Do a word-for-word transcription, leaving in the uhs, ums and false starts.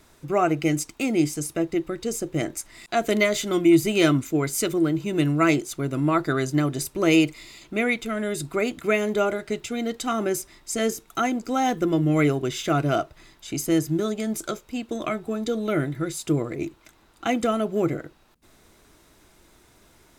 brought against any suspected participants. At the National Museum for Civil and Human Rights, where the marker is now displayed, Mary Turner's great-granddaughter Katrina Thomas says, "I'm glad the memorial was shot up." She says millions of people are going to learn her story. I'm Donna Warder.